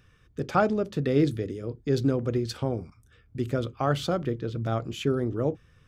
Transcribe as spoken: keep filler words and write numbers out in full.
The title of today's video is Nobody's Home, because our subject is about ensuring real